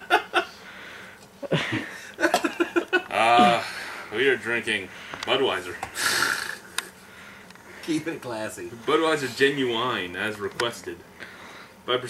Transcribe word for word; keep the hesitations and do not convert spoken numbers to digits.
uh, we are drinking Budweiser. Keep it classy. Budweiser Genuine, as requested. five percent